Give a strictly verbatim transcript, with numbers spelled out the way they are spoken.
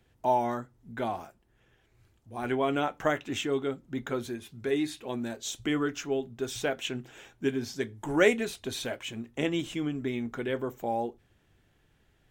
our God. Why do I not practice yoga? Because it's based on that spiritual deception that is the greatest deception any human being could ever fall.